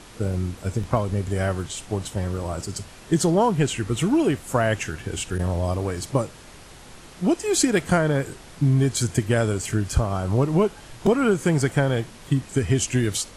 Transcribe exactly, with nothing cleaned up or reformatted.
than I think probably maybe the average sports fan realizes. It's a, it's a long history, but it's a really fractured history in a lot of ways. But what do you see that kind of knits it together through time? What what what are the things that kind of keep the history of